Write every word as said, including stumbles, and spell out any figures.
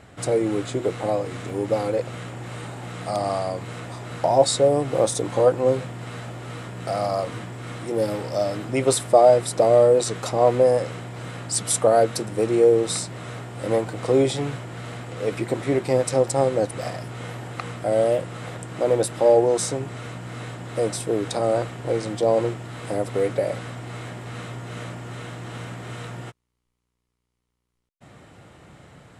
tell you what you could probably do about it. Um, also, most importantly, um, you know, uh, leave us five stars, a comment, subscribe to the videos, and in conclusion, if your computer can't tell time, that's bad. Alright, my name is Paul Wilson. Thanks for your time, ladies and gentlemen, and have a great day.